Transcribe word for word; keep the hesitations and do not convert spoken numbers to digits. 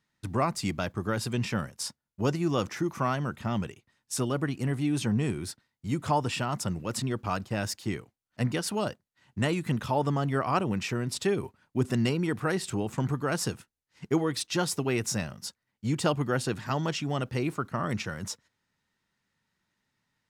Is brought to you by Progressive Insurance. Whether you love true crime or comedy, celebrity interviews or news, you call the shots on what's in your podcast queue. And guess what? Now you can call them on your auto insurance too with the Name Your Price tool from Progressive. It works just the way it sounds. You tell Progressive how much you want to pay for car insurance,